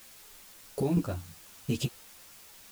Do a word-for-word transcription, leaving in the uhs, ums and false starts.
Kwonka